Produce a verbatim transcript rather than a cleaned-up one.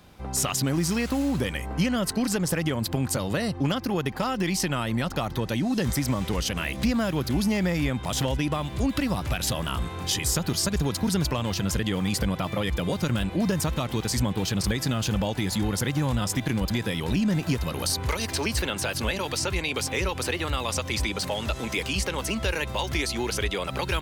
Sasmēli izlietu ūdeni. Ienāc kurzemes reģions punkts el vē un atrodi, kādi risinājumi atkārtotai ūdens izmantošanai, piemēroti uzņēmējiem, pašvaldībām un privātpersonām. Šis saturs sagatavots Kurzemes plānošanas reģiona īstenotā projekta Waterman ūdens atkārtotas izmantošanas veicināšana Baltijas jūras reģionā, stiprinot vietējo līmeni ietvaros. Projekts līdzfinansēts no Eiropas Savienības, Eiropas Reģionālās attīstības fonda un tiek īstenots Interreg Baltijas jūras reģiona programmas